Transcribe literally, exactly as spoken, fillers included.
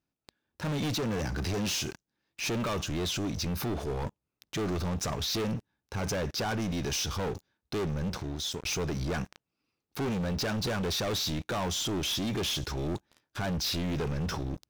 他们遇见了两个天使，宣告主耶稣已经复活，就如同早先他在加利利的时候对门徒所说的一样。妇女们将这样的消息告诉十一个使徒和其余的门徒，